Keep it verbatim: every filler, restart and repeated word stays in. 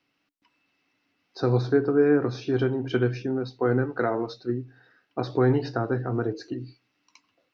Celosvětově je rozšířený především ve Spojeném království a Spojených státech amerických.